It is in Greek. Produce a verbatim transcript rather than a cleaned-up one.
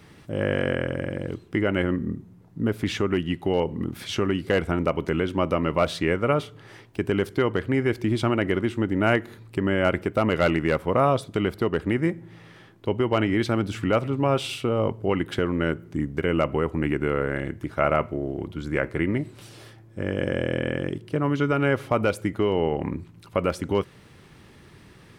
Ε, πήγανε με φυσιολογικό, φυσιολογικά ήρθαν τα αποτελέσματα με βάση έδρας και τελευταίο παιχνίδι ευτυχήσαμε να κερδίσουμε την ΑΕΚ και με αρκετά μεγάλη διαφορά στο τελευταίο παιχνίδι, το οποίο πανηγυρίσαμε τους φιλάθλους μας, που όλοι ξέρουν την τρέλα που έχουν και τη χαρά που τους διακρίνει. Ε, και νομίζω ήταν φανταστικό, φανταστικό.